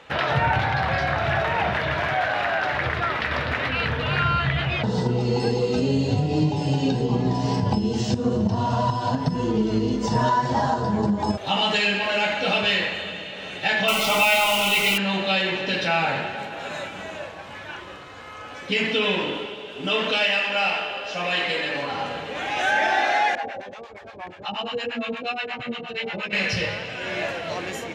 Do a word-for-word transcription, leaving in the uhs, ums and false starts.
আমাদের মনে রাখতে হবে, এখন সবাই আওয়ামী লীগের নৌকায় উঠতে চায়, কিন্তু নৌকায় আমরা সবাইকে নেব না। আমাদের নৌকা